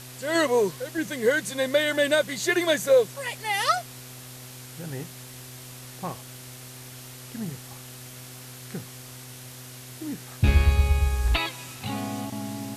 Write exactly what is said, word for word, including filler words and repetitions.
Terrible. Everything hurts and I may or may not be shitting myself. Right now? Jimmy. Paw. Give me your paw. Go. Give me your paw.